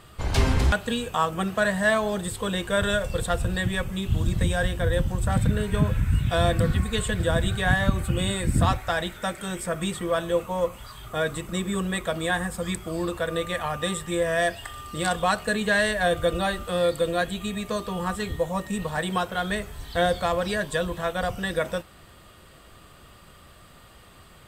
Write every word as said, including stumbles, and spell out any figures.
यात्री आगमन पर है और जिसको लेकर प्रशासन ने भी अपनी पूरी तैयारी कर रहे हैं। प्रशासन ने जो नोटिफिकेशन जारी किया है उसमें सात तारीख तक सभी शिवालयों को जितनी भी उनमें कमियां हैं सभी पूर्ण करने के आदेश दिए हैं। यार बात करी जाए गंगा गंगा जी की भी तो तो वहाँ से बहुत ही भारी मात्रा में कांवरिया जल उठाकर अपने गंतव्य